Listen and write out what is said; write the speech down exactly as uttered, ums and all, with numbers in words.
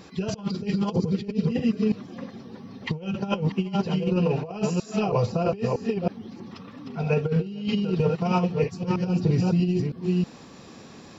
Just want to take an opportunity to welcome each and every one of us to our service, and I believe the come expectant to receive